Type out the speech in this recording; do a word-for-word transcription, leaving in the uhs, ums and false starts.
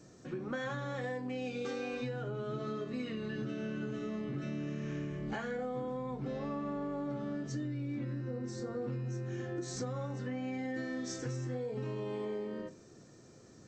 Remind me of you. I don't want to hear those songs, the songs we used to sing.